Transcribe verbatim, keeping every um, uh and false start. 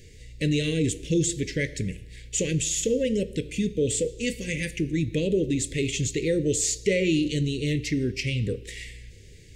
and the eye is post-vitrectomy. So I'm sewing up the pupil, so if I have to rebubble these patients, the air will stay in the anterior chamber.